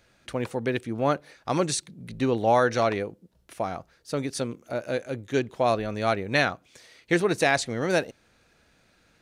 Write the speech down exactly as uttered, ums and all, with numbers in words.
twenty-four bit if you want. I'm going to just do a large audio file so I can get some a, a good quality on the audio. Now, here's what it's asking me. Remember that